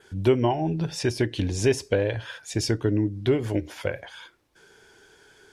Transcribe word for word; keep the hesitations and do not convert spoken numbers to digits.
Demandent, c'est ce qu'ils espèrent, c'est ce que nous devons faire.